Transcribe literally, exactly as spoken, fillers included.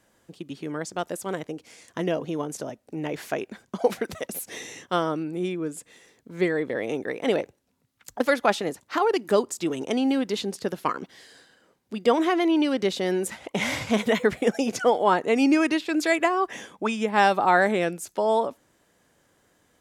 he'd be humorous about this one. I think, I know he wants to like knife fight over this. Um, he was very, very angry. Anyway, the first question is, how are the goats doing? Any new additions to the farm? We don't have any new additions, and I really don't want any new additions right now. We have our hands full